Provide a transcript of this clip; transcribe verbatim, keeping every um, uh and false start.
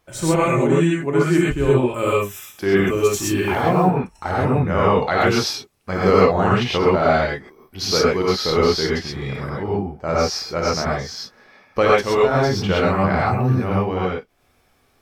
So I don't know. What do you? What is the appeal of dude? See, I don't. I don't know. I just like the orange tote bag. Just like looks so sexy to me. I'm like, oh, that's that's nice. But like tote bags in general, I don't really know what